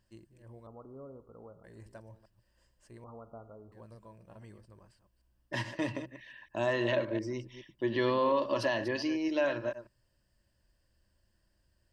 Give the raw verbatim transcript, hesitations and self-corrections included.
Y es un amor y odio, pero bueno, ahí estamos, seguimos aguantando ahí, jugando con amigos nomás. Ah, ya, pues sí. Pues yo, o sea, yo sí, la verdad.